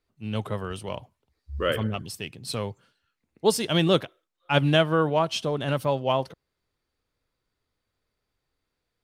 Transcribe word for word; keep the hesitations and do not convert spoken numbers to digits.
no cover as well, right? If I'm not mistaken. So we'll see. I mean, look, I've never watched an N F L wildcard